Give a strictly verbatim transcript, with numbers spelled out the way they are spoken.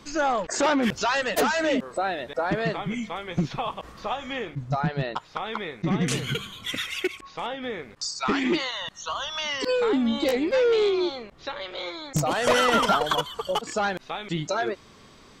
So Simon, Simon, Simon, Simon, Simon, Simon, Simon, stop, Simon, Simon, Simon, Simon, Simon, Simon, Simon, Simon, Simon, Simon, Simon, Simon, Simon.